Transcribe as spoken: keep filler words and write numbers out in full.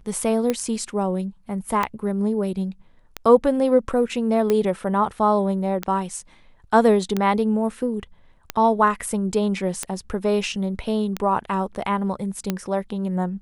The sailors ceased rowing and sat grimly waiting, openly reproaching their leader for not following their advice, others demanding more food, all waxing dangerous as privation and pain brought out the animal instincts lurking in them.